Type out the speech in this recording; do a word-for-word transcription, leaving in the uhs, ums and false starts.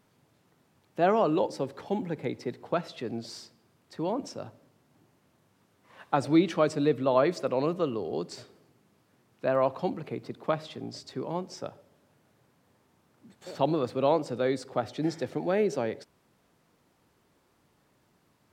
There are lots of complicated questions to answer. As we try to live lives that honor the Lord, there are complicated questions to answer. Some of us would answer those questions different ways, I expect.